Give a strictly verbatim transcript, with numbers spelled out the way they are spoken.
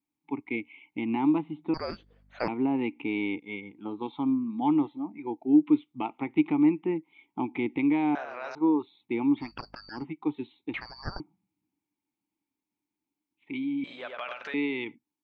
porque en ambas historias se habla de que eh, los dos son monos, ¿no? Y Goku, pues, va, prácticamente, aunque tenga rasgos, digamos, antropomórficos, es, es... Sí, y aparte,